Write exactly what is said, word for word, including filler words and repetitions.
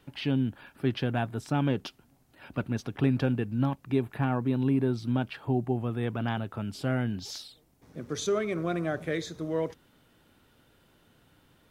action featured at the summit. But Mister Clinton did not give Caribbean leaders much hope over their banana concerns. In pursuing and winning our case at the World